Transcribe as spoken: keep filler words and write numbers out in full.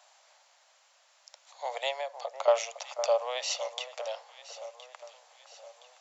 время покажет второе сентября